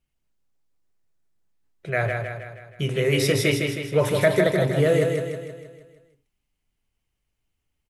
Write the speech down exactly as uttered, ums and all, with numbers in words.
Claro. Y le dice, sí, sí, sí, vos fijate la cantidad de,